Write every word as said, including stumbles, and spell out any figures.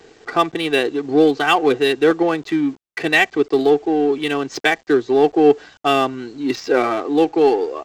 company that rolls out with it, they're going to connect with the local, you know, inspectors, local, um, uh, local